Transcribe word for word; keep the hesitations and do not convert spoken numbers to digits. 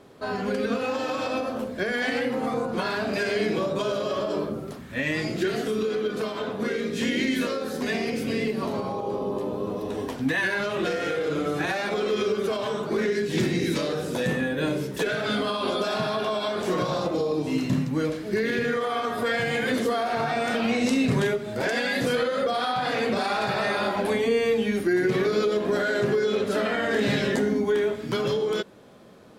I would love and wrote my name above, and just a little talk with Jesus makes me whole. Now let us have a little talk with Jesus. Let us tell him all about our troubles. He will hear our faintest cry, and he will answer by and by. When you feel a little prayer will turn, you will know that.